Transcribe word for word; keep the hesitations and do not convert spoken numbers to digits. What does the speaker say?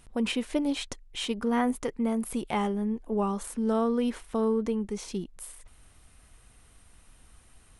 When she finished, she glanced at Nancy Ellen while slowly folding the sheets.